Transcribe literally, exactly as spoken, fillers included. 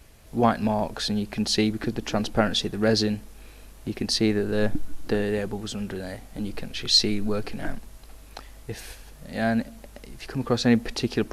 white marks, and you can see, because of the transparency of the resin, you can see that the, the air bubbles under there, and you can actually see working out. If and if you come across any particular